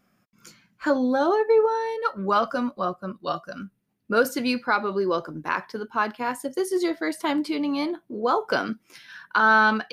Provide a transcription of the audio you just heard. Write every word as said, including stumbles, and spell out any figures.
Hello, everyone. Welcome, welcome, welcome. Most of you probably welcome back to the podcast. If this is your first time tuning in, welcome. Um,